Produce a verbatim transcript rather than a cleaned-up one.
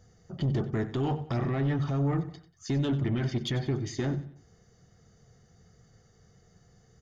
Interpretó a Ryan Howard, siendo el primer fichaje oficial.